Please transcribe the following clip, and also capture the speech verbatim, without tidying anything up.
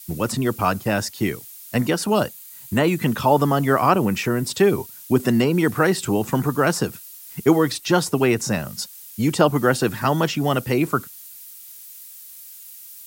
what's in your podcast queue. And guess what? Now you can call them on your auto insurance too with the Name Your Price tool from Progressive. It works just the way it sounds. You tell Progressive how much you want to pay for...